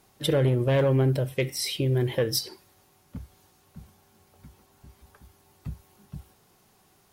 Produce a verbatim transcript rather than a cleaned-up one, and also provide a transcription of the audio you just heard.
The natural environment affects human health.